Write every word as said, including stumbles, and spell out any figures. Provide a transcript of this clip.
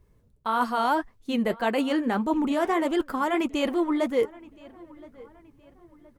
ஆஹா, இந்த கடையில் நம்ப முடியாத அளவில் காலணி தேர்வு உள்ளது.